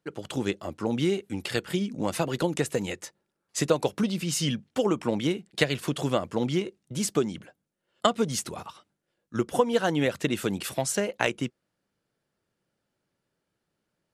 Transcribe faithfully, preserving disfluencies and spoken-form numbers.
pour trouver un plombier, une crêperie ou un fabricant de castagnettes. C'est encore plus difficile pour le plombier, car il faut trouver un plombier disponible. Un peu d'histoire. Le premier annuaire téléphonique français a été